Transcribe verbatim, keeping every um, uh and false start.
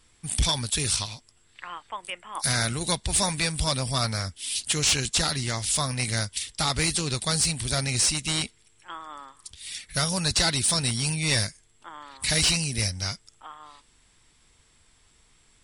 炮嘛最好。啊，放鞭炮。哎、呃，如果不放鞭炮的话呢，就是家里要放那个大悲咒的观世音菩萨那个 C D。啊。然后呢，家里放点音乐。啊。开心一点的。啊。